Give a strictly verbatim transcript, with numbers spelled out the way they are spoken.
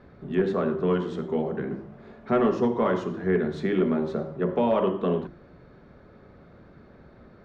Jesaja toisessa kohden. Hän on sokaissut heidän silmänsä ja paaduttanut